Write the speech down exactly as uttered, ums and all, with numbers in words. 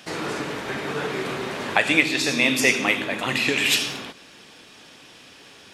I think it's just a namesake mic. I can't hear it.